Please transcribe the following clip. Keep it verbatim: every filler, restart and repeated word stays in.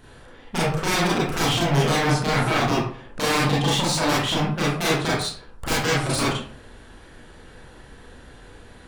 In private impression, the air is diverted by a judicious selection of objects proper for such